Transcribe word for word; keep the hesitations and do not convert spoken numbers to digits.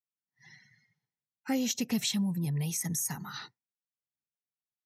A ještě ke všemu v něm nejsem sama.